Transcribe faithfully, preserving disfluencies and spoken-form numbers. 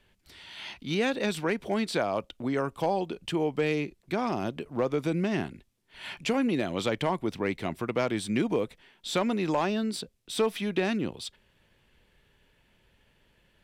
Yet, as Ray points out, we are called to obey God rather than man. Join me now as I talk with Ray Comfort about his new book, So Many Lions, So Few Daniels.